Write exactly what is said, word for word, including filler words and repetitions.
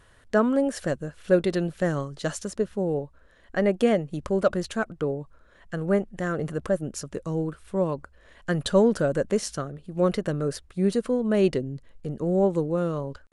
Dumpling's feather floated and fell just as before, and again he pulled up his trapdoor and went down into the presence of the old frog, and told her that this time he wanted the most beautiful maiden in all the world.